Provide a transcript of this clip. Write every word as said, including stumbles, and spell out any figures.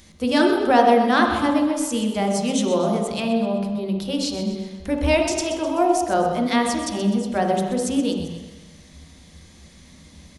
The younger brother, not having received as usual his annual communication, prepared to take a horoscope and ascertain his brother's proceedings.